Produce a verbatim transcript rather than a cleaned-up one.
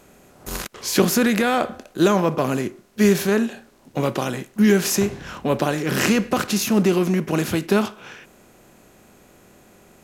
Sur ce les gars, là on va parler P F L, on va parler U F C, on va parler répartition des revenus pour les fighters.